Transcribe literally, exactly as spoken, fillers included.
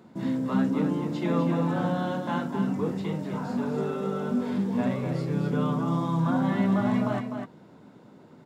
Và những chiều mưa ta cùng bước trên chuyện xưa, ngày xưa đó mãi mãi mãi